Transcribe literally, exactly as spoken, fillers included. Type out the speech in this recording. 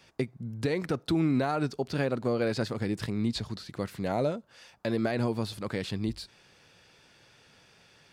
Ik denk dat toen na dit optreden dat ik wel realiseerde van oké, okay, dit ging niet zo goed als die kwartfinale. En in mijn hoofd was het van oké, okay, als je niet